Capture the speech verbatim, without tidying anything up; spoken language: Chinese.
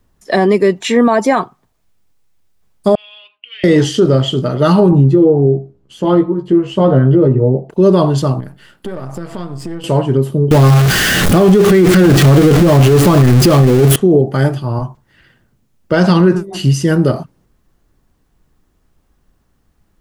呃，那个芝麻酱。对，是的，是的，然后你就烧一锅，就是烧点热油泼到那上面。对了，再放一些少许的葱花，然后就可以开始调这个料汁，放点酱油、醋、白糖，白糖是提鲜的。